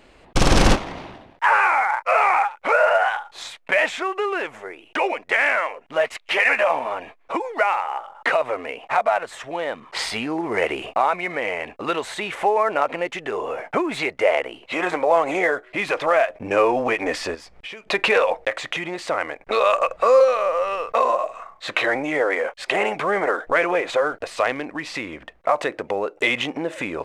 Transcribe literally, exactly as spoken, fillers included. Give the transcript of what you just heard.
Special delivery. Going down. Let's get it on. Hoorah! Cover me. How about a swim? Seal ready. I'm your man. A little C four knocking at your door. Who's your daddy? He doesn't belong here. He's a threat. No witnesses. Shoot to kill. Executing assignment. Uh, uh, uh. Securing the area. Scanning perimeter. Right away, sir. Assignment received. I'll take the bullet. Agent in the field.